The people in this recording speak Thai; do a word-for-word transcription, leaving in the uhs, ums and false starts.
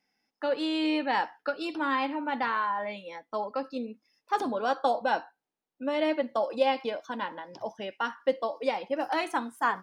เก้าอี้แบบเก้าอี้ไม้ธรรมดาอะไรอย่างเงี้ยโต๊ะก็กินถ้าสมมติว่าโต๊ะแบบไม่ได้เป็นโต๊ะแยกเยอะขนาดนั้นโอเคปะเป็นโต๊ะใหญ่ที่แบบเอ้ยสังสรรค์